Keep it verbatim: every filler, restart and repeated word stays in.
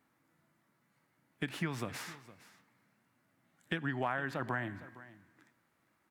It heals us. It rewires our brain.